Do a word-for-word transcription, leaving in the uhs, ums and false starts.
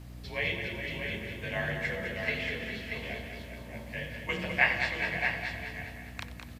way that our interpretation is correct, okay, with the facts, with the facts.